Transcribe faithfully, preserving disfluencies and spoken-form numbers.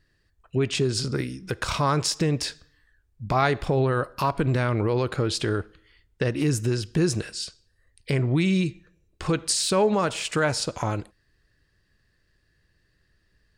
which is the, the constant bipolar up and down roller coaster that is this business. And we put so much stress on